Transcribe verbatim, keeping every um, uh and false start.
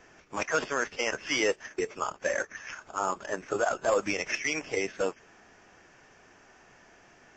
My customers can't see it, it's not there. Um, and so that that would be an extreme case of